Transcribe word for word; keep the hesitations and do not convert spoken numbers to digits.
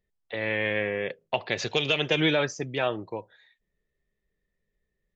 Eh, ok, se quello davanti a lui l'avesse bianco.